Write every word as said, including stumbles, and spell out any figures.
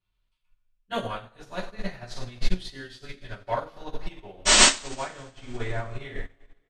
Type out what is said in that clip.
No one is likely to hassle me too seriously in a bar full of people, so why don't you wait out here?